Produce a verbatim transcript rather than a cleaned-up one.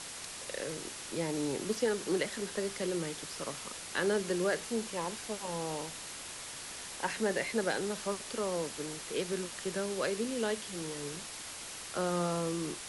آآ يعني بُصّي، أنا من الآخر محتاجة أتكلّم معاكِ بصراحة. أنا دلوقتي أنتِ عارفة أحمد، إحنا بقى لنا فترة بنتقابل وكده وقايلين لي like him يعني. آمم